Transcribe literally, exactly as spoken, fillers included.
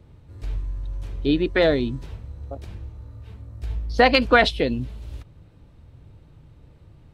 Katy Perry. Second question.